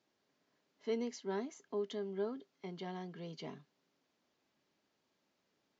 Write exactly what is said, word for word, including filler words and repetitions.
Phoenix Rise Outram Road and Jalan Greja